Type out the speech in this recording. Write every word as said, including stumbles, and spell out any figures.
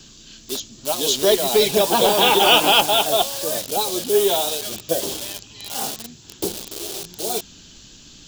Just, just scrape your feet a couple times. That was me on it.